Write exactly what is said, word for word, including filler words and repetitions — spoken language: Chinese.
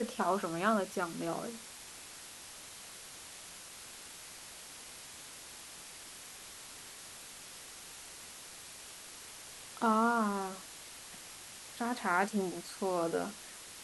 调什么样的酱料呀？啊，沙茶挺不错的。